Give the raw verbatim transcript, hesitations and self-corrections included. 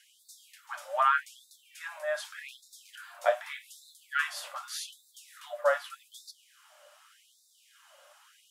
With what I in this video, I paid the price for the full price for the